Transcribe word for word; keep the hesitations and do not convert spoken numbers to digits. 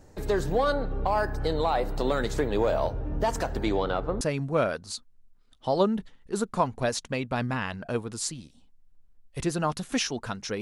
If there's one art in life to learn extremely well, that's got to be one of them. Same words. Holland is a conquest made by man over the sea. It is an artificial country